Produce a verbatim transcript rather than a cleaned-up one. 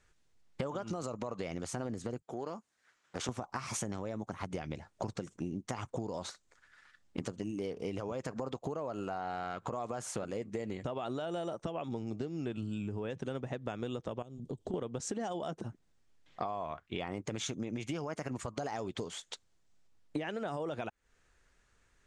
هي وجهات نظر برضه يعني، بس انا بالنسبه لي الكوره بشوفها احسن هوايه ممكن حد يعملها، كره ال... بتاع الكوره اصلا. انت بتل... هوايتك برضه كوره ولا قراءه بس ولا ايه الدنيا؟ طبعا لا لا لا طبعا من ضمن الهوايات اللي انا بحب اعملها طبعا الكوره، بس ليها اوقاتها. اه يعني انت مش م- مش دي هوايتك المفضله قوي تقصد؟ يعني انا هقول لك على